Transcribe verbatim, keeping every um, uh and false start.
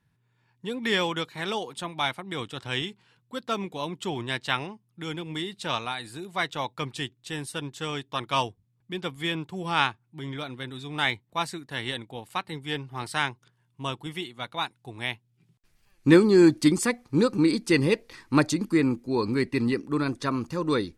Những điều được hé lộ trong bài phát biểu cho thấy quyết tâm của ông chủ Nhà Trắng đưa nước Mỹ trở lại giữ vai trò cầm trịch trên sân chơi toàn cầu. Biên tập viên Thu Hà bình luận về nội dung này qua sự thể hiện của phát thanh viên Hoàng Sang. Mời quý vị và các bạn cùng nghe. Nếu như chính sách nước Mỹ trên hết mà chính quyền của người tiền nhiệm Donald Trump theo đuổi